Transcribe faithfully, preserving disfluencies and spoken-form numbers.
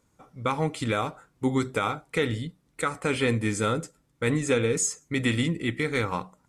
Barranquilla, Bogota, Cali, Carthagène des Indes, Manizales, Medellín et Pereira.